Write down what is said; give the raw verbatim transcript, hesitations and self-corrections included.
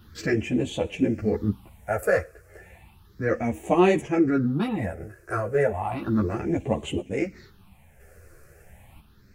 extension is such an important effect. There are five hundred million alveoli in the lung, approximately,